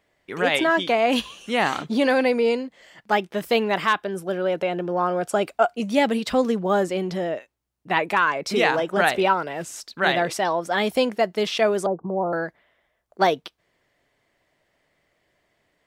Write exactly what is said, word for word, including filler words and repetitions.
Right. It's not he, gay. Yeah. You know what I mean? Like the thing that happens literally at the end of Mulan where it's like, uh, yeah, but he totally was into that guy too. Yeah, like, let's right. be honest right. with ourselves. And I think that this show is like more like